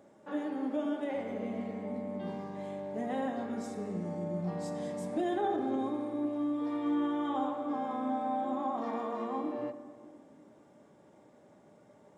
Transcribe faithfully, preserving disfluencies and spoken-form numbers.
I've been running ever since. It's been a long